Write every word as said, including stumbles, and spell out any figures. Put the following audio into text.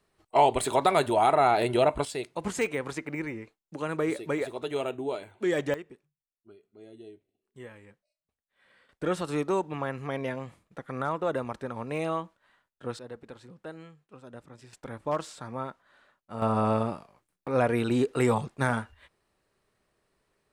Oh, Persikota enggak juara, yang juara Persik. Oh, Persik ya, Persik Kediri. Bukannya Bayi Persik. Bayi Persikota juara dua ya. Bayi Ajaib ya. Bayi, Bayi Ajaib. Iya, iya. Terus waktu itu pemain-pemain yang terkenal tuh ada Martin O'Neill, terus ada Peter Shilton, terus ada Francis Trevor sama uh, Larry Lee- Liold. Nah,